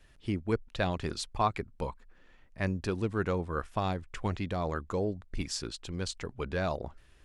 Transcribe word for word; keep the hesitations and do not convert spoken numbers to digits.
He whipped out his pocketbook and delivered over five twenty-dollar gold pieces to Mister Waddell.